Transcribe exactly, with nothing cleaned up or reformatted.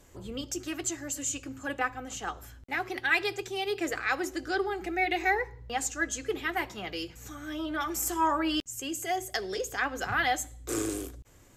You need to give it to her so she can put it back on the shelf. Now can I get the candy because I was the good one compared to her? Yes, George, you can have that candy. Fine, I'm sorry. See, sis, at least I was honest.